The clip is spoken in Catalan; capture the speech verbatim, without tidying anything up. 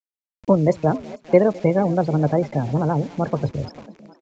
Un vespre, Pedro pega un dels arrendataris que, de malalt, mor poc després.